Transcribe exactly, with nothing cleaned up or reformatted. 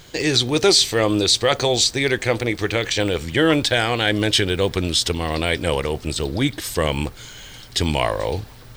is with us from the Spreckels Theater Company production of Urinetown. I mentioned it opens tomorrow night. No, it opens a week from tomorrow.